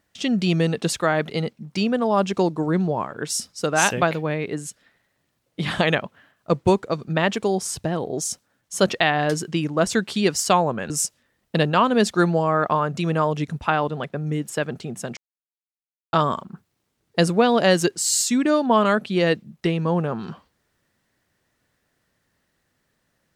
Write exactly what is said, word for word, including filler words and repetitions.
Christian demon described in Demonological Grimoires. So that, Sick. by the way, is, yeah, I know, a book of magical spells, such as the Lesser Key of Solomon, an anonymous grimoire on demonology compiled in like the mid seventeenth century. Um, as well as Pseudo-Monarchia Daemonum.